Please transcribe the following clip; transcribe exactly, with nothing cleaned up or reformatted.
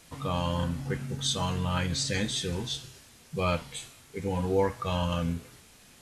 on QuickBooks Online Essentials, but it won't work on